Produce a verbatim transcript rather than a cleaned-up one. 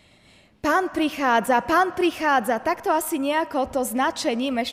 Pán prichádza, Pán prichádza, takto asi nejako to značením